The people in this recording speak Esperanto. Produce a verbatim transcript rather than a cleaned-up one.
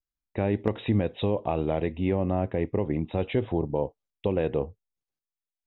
kaj proksimeco al la regiona kaj provinca ĉefurbo, Toledo.